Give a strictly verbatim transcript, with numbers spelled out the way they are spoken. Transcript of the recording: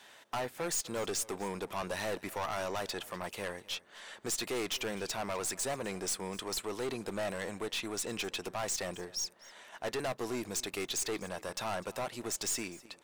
I first noticed the wound upon the head before I alighted from my carriage. Mister Gage, during the time I was examining this wound, was relating the manner in which he was injured to the bystanders. I did not believe Mister Gage's statement at that time, but thought he was deceived.